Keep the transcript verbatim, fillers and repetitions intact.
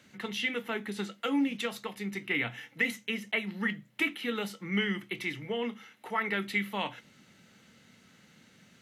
Consumer Focus has only just got into gear. This is a ridiculous move. It is one Quango too far.